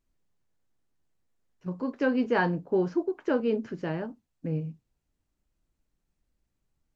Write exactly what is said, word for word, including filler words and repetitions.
적극적이지 않고 소극적인 투자요? 네.